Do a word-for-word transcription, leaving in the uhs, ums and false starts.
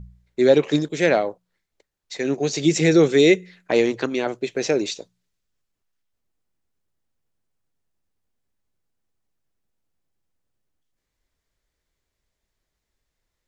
Eu era o clínico geral. Se eu não conseguisse resolver, aí eu encaminhava para o especialista.